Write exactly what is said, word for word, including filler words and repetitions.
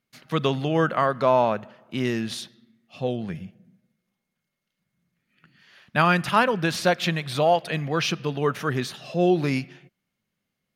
For the Lord our God is holy. Now, I entitled this section, Exalt and Worship the Lord for His Holy